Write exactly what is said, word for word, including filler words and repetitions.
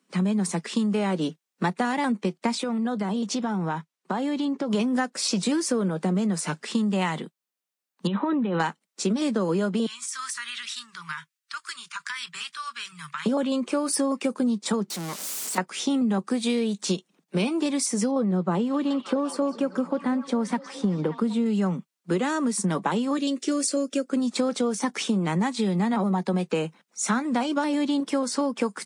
ための作品であり、またアラン・ペッタションの第一番は、バイオリンと弦楽四重奏のための作品である。日本では知名度及び演奏される頻度が特に高いベートーベンのバイオリン協奏曲に長調。作品ろくじゅういち、メンデルスゾーンのバイオリン協奏曲補単調作品ろくじゅうよん、ブラームスのバイオリン協奏曲に長調作品ななじゅうななをまとめて、三大バイオリン協奏曲